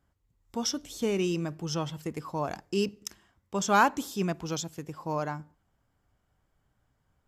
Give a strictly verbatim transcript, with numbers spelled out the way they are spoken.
πόσο τυχερή είμαι που ζω σε αυτή τη χώρα ή πόσο άτυχη είμαι που ζω σε αυτή τη χώρα.